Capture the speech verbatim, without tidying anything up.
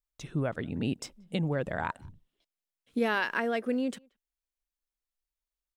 to whoever you meet in where they're at. Yeah, I like when you talk